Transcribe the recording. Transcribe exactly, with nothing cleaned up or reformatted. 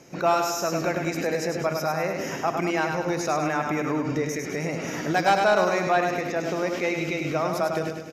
का संकट किस तरह से बरसा है अपनी आंखों के सामने आप ये रूप देख सकते हैं। लगातार हो रही बारिश के चलते हुए कई कई गाँव साथियों